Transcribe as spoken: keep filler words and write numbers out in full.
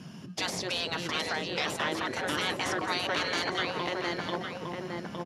Just being a friend, yes, I consent is great, and then, and then, and then,